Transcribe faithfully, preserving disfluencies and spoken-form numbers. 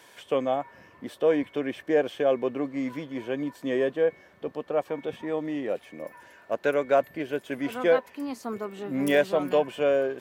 Szczona i stoi któryś pierwszy albo drugi i widzi, że nic nie jedzie, to potrafią też je omijać. No. A te rogatki rzeczywiście rogatki nie są dobrze nie są dobrze